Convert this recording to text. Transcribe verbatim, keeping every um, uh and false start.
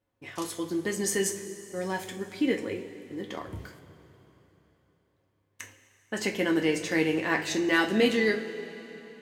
Households and businesses are left repeatedly in the dark. Let's check in on the day's trading action now. The major